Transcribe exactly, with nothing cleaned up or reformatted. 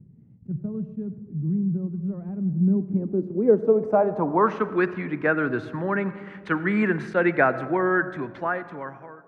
To Fellowship Greenville, this is our Adams Mill campus. We are so excited to worship with you together this morning, to read and study God's Word, to apply it to our hearts.